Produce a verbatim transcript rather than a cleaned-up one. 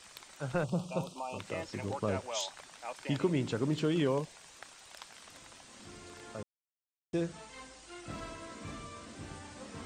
Fantastico, vai. Chi comincia? Comincio io? Vai.